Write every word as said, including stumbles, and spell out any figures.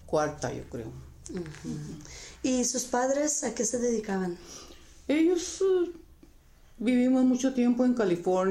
cuarta, yo creo. Uh-huh. ¿Y sus padres a qué se dedicaban? Ellos uh, vivimos mucho tiempo en California.